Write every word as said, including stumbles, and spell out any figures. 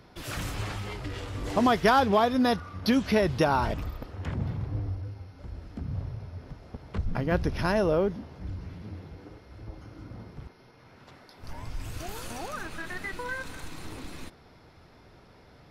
Oh my god, why didn't that Duke head die? I got the Kylo.